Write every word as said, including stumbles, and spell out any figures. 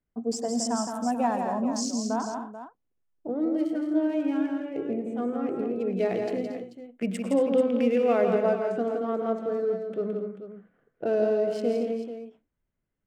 Bu senin şansına geldi. Onun dışında? Onun dışında, yani, insanlar iyi gibi. Gerçi gıcık olduğum biri vardı. Bak, sana onu anlatmayı unuttum. Eee, şey